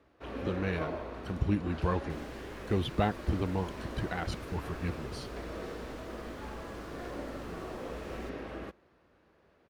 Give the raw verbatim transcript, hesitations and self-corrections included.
The man, completely broken, goes back to the monk to ask for forgiveness.